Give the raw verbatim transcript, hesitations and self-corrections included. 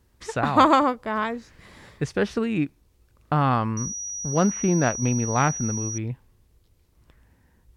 south. Oh gosh. Especially um one scene that made me laugh in the movie